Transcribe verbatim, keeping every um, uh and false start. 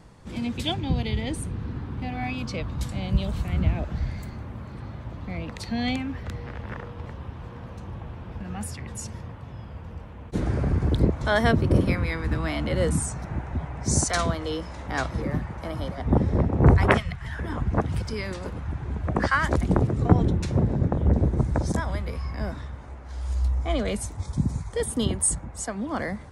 And if you don't know what it is, go to our YouTube and you'll find out. All right, time for the mustards. Well, I hope you can hear me over the wind. It is so windy out here, and I hate it. I can, I don't know, I could do hot, I could do cold. It's not windy. Ugh. Anyways, this needs some water.